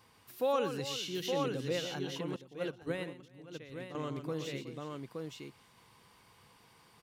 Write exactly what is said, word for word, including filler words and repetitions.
פול זה שיר שמדבר על כל מה שקורה לברנד, דיברנו על מקודם שהיא,